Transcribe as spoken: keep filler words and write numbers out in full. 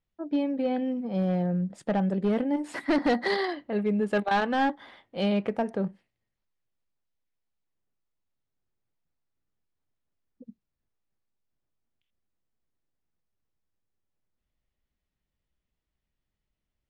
Bien, bien, em, esperando el viernes, el fin de semana. Eh, ¿qué tal tú?